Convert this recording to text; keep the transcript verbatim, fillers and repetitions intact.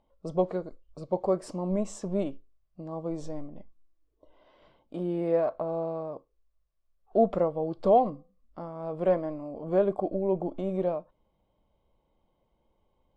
zbog, zbog kojeg smo mi svi na ovoj zemlji. I uh, upravo u tom uh, vremenu veliku ulogu igra